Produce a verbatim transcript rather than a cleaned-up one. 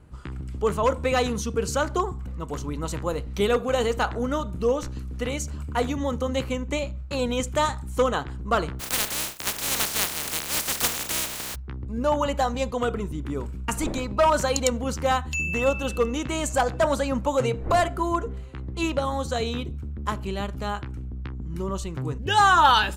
Por favor, pega ahí un super salto. No puedo subir, no se puede. ¿Qué locura es esta? Uno, dos, tres. Hay un montón de gente en esta zona. Vale. No huele tan bien como al principio. Así que vamos a ir en busca de otro escondite. Saltamos ahí un poco de parkour y vamos a ir a que el Arta no nos encuentre. ¡No!